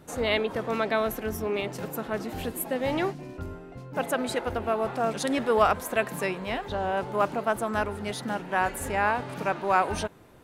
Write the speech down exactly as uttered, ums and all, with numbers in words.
Mi to pomagało zrozumieć, o co chodzi w przedstawieniu. Bardzo mi się podobało to, że nie było abstrakcyjnie, że była prowadzona również narracja, która była używana.